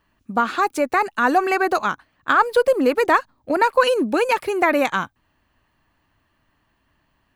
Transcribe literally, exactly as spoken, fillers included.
ᱵᱟᱦᱟ ᱪᱮᱛᱟᱱ ᱟᱞᱚᱢ ᱞᱮᱵᱮᱫᱚᱜᱼᱟ ! ᱟᱢ ᱡᱩᱫᱤᱢ ᱞᱮᱵᱮᱫᱟ, ᱚᱱᱟ ᱠᱚ ᱤᱧ ᱵᱟᱹᱧ ᱟᱹᱠᱷᱨᱤᱧ ᱫᱟᱲᱮᱭᱟᱜᱼᱟ !